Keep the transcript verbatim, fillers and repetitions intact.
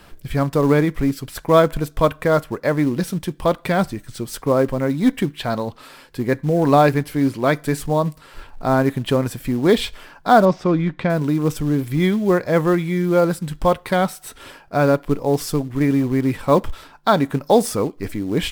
If you haven't already, please subscribe to this podcast wherever you listen to podcasts. You can subscribe on our YouTube channel to get more live interviews like this one. And you can join us if you wish. And also you can leave us a review wherever you uh, listen to podcasts. Uh, that would also really, really help. And you can also, if you wish,